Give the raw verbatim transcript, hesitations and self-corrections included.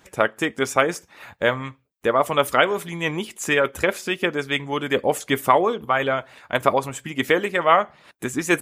Taktik. Das heißt, ähm, der war von der Freiwurflinie nicht sehr treffsicher, deswegen wurde der oft gefoult, weil er einfach aus dem Spiel gefährlicher war. Das ist jetzt